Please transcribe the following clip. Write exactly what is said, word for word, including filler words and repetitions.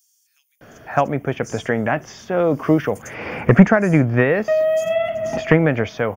help me push up the string. That's so crucial. If you try to do this, string bends are so